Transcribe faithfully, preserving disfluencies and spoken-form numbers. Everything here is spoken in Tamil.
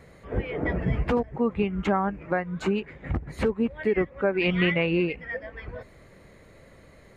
தூக்குகின்றான் வஞ்சி சுகித்திருக்க எண்ணினையே.